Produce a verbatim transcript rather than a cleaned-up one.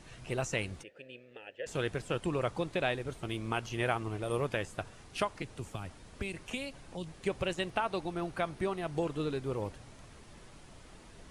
che la senti, quindi immagini. Adesso le persone, tu lo racconterai, le persone immagineranno nella loro testa ciò che tu fai. Perché ho, ti ho presentato come un campione a bordo delle due ruote?